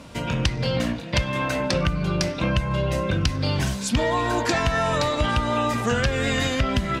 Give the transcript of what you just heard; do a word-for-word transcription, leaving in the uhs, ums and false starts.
Smoke